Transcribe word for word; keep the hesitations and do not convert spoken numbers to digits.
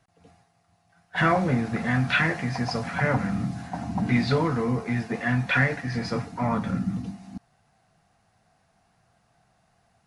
Hell is the antithesis of heaven, disorder is the antithesis of order.